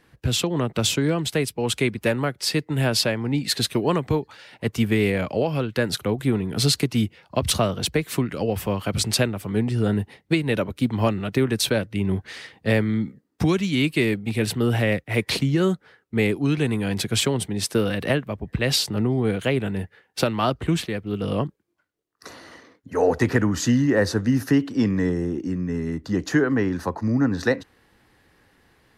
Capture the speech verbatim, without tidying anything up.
personer, der søger om statsborgerskab i Danmark til den her ceremoni, skal skrive under på, at de vil overholde dansk lovgivning, og så skal de optræde respektfuldt over for repræsentanter fra myndighederne ved netop at give dem hånden, og det er jo lidt svært lige nu. Øhm, burde I ikke, Michael Smed, have, have clearet med Udlændinge- og Integrationsministeriet, at alt var på plads, når nu øh, reglerne sådan meget pludselig er blevet lavet om? Jo, det kan du sige. Altså, vi fik en, en direktørmail fra Kommunernes Landsforening,